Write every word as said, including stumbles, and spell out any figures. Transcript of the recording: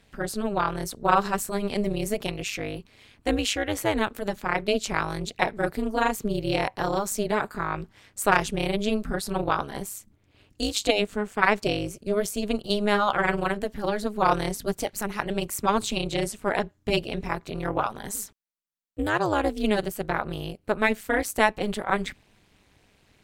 personal wellness while hustling in the music industry, then be sure to sign up for the five-day challenge at brokenglassmediallc.com slash managing personal wellness. Each day for five days, you'll receive an email around one of the pillars of wellness with tips on how to make small changes for a big impact in your wellness. Not a lot of you know this about me, but my first step into entrepreneurship